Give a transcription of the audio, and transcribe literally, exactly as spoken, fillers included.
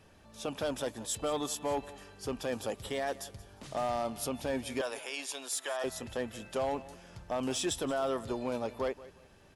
Sometimes I can smell the smoke, sometimes I can't. Um, sometimes you got a haze in the sky, sometimes you don't. Um, it's just a matter of the wind. Like right